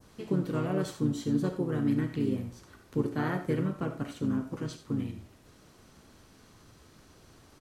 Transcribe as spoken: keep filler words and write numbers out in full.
i controla les funcions de cobrament a clients, portada a terme pel personal corresponent.